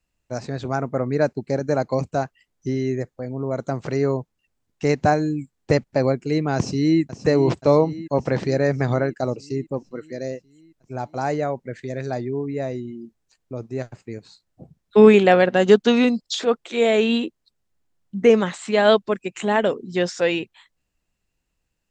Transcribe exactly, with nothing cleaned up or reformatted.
Gracias, me sumaron, pero mira, tú que eres de la costa y después en un lugar tan frío, ¿qué tal te pegó el clima? ¿Así te gustó o prefieres mejor el calorcito, prefieres la playa o prefieres la lluvia y los días fríos? Uy, la verdad, yo tuve un choque ahí demasiado porque, claro, yo soy